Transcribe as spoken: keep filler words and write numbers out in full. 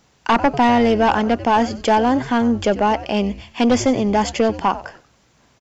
Upper Paya Lebar Underpass, Jalan Hang Jebat and Henderson Industrial Park.